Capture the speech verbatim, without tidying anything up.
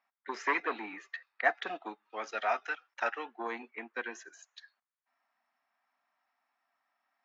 To say the least, Captain Cook was a rather thoroughgoing empiricist.